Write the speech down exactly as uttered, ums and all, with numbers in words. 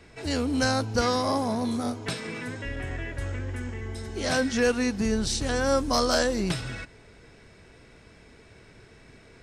di una donna, piange e ridi insieme a lei.